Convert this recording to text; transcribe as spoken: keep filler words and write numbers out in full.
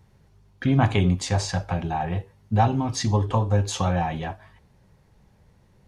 Prima che iniziasse a parlare, Dalmor si voltò verso Araya.